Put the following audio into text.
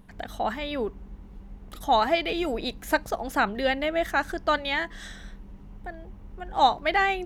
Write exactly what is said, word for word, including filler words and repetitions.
แต่ขอให้อยู่ขอให้ได้อยู่อีกสักสองสามเดือนได้ไหมคะคือตอนเนี้ยมันมันออกไม่ได้จ